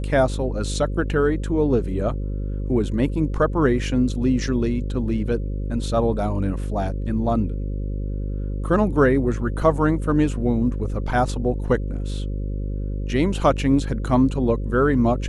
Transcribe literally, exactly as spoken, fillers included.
castle as secretary to Olivia, who was making preparations leisurely to leave it and settle down in a flat in London. Colonel Grey was recovering from his wound with a passable quickness. James Hutchings had come to look very much